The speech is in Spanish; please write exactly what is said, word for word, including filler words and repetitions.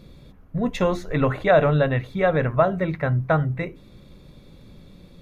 Muchos elogiaron la energía verbal del cantante.